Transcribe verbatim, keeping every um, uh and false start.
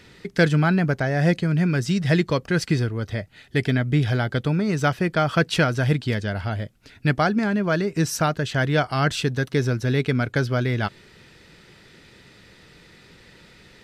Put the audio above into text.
एक तर्जुमान ने बताया है कि उन्हें मजीद हेलीकॉप्टर्स की ज़रूरत है, लेकिन अब भी हलाकतों में इजाफे का खदशा जाहिर किया जा रहा है। नेपाल में आने वाले इस सात अशारिया आठ शिद्दत के ज़लज़ले के मरकज़ वाले इलाके